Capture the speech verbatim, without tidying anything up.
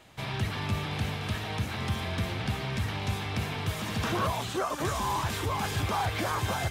Cross the cross, let's make it.